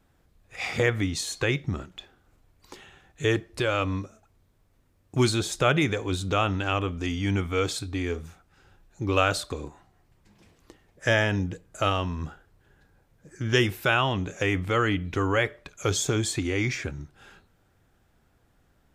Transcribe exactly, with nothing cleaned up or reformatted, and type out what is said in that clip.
heavy statement. It um, was a study that was done out of the University of Glasgow. And um, they found a very direct association